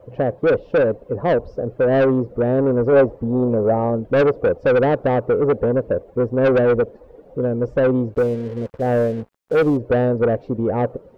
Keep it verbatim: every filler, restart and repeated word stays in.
the track, yes, sure, it, it helps, and Ferrari's branding has always been around motorsport, so without doubt there is a benefit. There's no way that, you know, Mercedes-Benz, McLaren, all these brands would actually be out